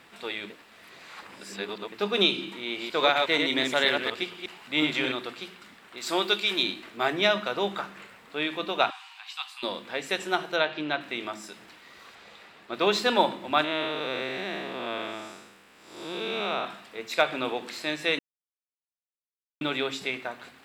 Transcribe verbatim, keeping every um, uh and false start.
という制度、特に人が天に召されるとき、臨終のとき、そのときに間に合うかどうかということが一つの大切な働きになっています。どうしても間に近くの牧師先生に祈りをしていただく。